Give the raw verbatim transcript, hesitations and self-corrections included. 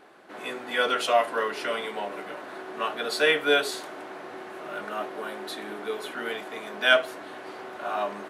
in the other software I was showing you a moment ago. I'm not going to save this. I'm not going to go through anything in depth. Um,